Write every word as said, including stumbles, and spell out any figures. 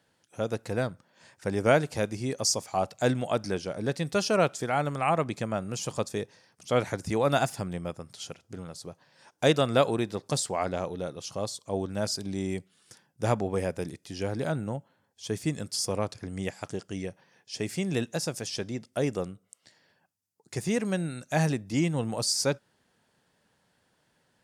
هذا الكلام. فلذلك هذه الصفحات المؤدلجة التي انتشرت في العالم العربي كمان، مش فقط في المجتمعات الحديثية، وأنا أفهم لماذا انتشرت بالمناسبة. أيضا لا أريد القسوة على هؤلاء الأشخاص أو الناس اللي ذهبوا بهذا الاتجاه، لأنه شايفين انتصارات علمية حقيقية، شايفين للأسف الشديد أيضا كثير من أهل الدين والمؤسسات